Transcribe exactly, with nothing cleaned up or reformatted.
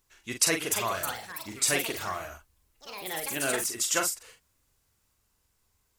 You take it higher. You take it higher. You know, it's, it's just...